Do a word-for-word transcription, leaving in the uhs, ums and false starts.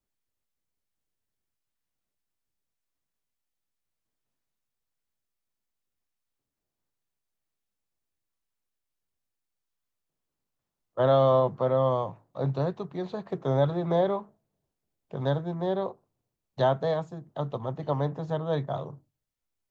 Pero, pero, entonces tú piensas que tener dinero, tener dinero ya te hace automáticamente ser delgado.